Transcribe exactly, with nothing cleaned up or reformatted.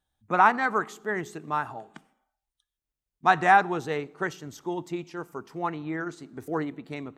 But I never experienced it in my home. My dad was a Christian school teacher for twenty years before he became a